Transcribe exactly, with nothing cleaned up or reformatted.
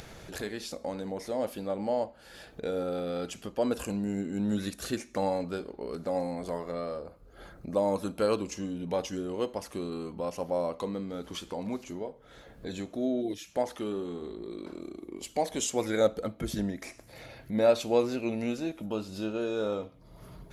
Très riche en émotions et finalement euh, tu peux pas mettre une, mu- une musique triste dans, dans genre euh, dans une période où tu bah tu es heureux parce que bah ça va quand même toucher ton mood, tu vois. Et du coup je pense que je pense que je choisirais un, un petit mix, mais à choisir une musique bah je dirais euh,